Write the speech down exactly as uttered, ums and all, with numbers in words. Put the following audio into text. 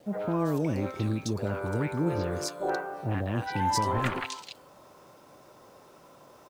How far away can eat without the Great River and asking for help?